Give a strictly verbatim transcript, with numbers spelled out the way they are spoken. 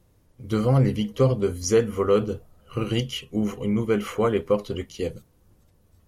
Devant les victoires de Vsevolod, Rurik ouvre une nouvelle fois les portes de Kiev.